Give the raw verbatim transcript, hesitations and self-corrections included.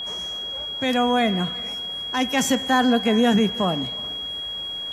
Pero bueno, hay que aceptar lo que Dios dispone.